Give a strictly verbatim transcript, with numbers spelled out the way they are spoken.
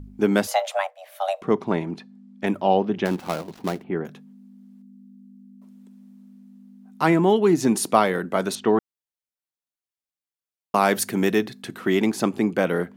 the message might be fully proclaimed, and all the Gentiles might hear it. I am always inspired by the story of lives committed to creating something better